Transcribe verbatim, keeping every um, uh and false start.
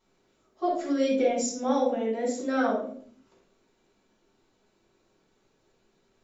Hopefully there's more awareness now.